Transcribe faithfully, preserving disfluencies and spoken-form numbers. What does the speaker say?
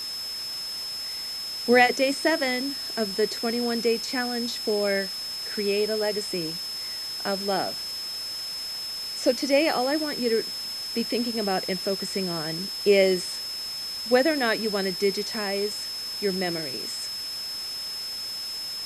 We're at day seven of the twenty-one day challenge for Create a Legacy of Love. So today, all I want you to be thinking about and focusing on is whether or not you want to digitize your memories.